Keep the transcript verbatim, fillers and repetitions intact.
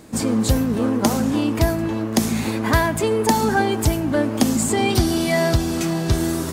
前進了我衣襟，夏天偷去聽不見聲音。